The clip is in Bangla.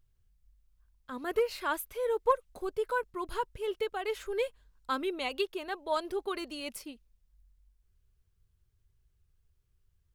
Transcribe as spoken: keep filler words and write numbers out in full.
আমাদের স্বাস্থ্যের ওপর ক্ষতিকর প্রভাব ফেলতে পারে শুনে আমি ম্যাগি কেনা বন্ধ করে দিয়েছি।